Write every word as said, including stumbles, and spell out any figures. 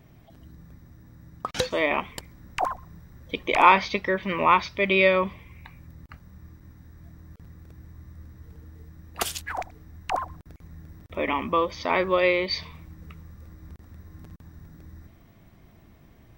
So yeah. Take the eye sticker from the last video. Put it on both sideways.